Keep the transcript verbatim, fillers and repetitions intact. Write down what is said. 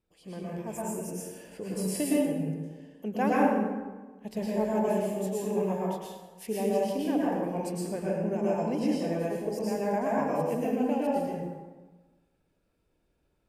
jemand Passendes für uns finden. Und dann hat der Körper die Funktion gehabt, vielleicht Kinder bekommen zu können oder auch nicht, aber der Fokus lag darauf, immer wieder auf den